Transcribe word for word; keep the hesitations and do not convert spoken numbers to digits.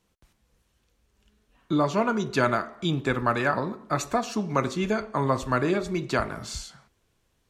La zona mitjana intermareal està submergida en les marees mitjanes.